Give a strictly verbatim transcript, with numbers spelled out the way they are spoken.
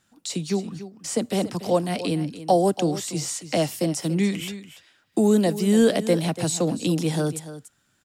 til jul, simpelthen på grund af en overdosis af fentanyl, uden at vide, at den her person egentlig havde